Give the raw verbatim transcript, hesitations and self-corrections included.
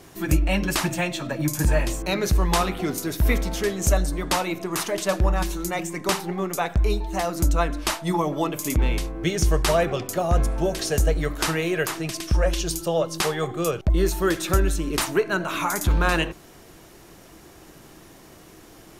for the endless potential that you possess. M is for molecules. There's fifty trillion cells in your body. If they were stretched out one after the next, they go to the moon and back eight thousand times. You are wonderfully made. B is for Bible. God's book says that your Creator thinks precious thoughts for your good. E is for eternity. It's written on the heart of man. And